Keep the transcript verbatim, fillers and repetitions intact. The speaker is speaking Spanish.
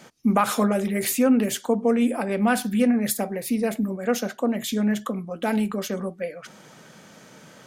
Bajo la dirección de Scopoli además vienen establecidas numerosas conexiones con botánicos europeos.